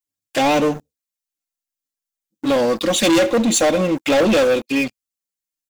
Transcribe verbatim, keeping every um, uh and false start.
caro. Lo otro sería cotizar en Claudia a ver qué,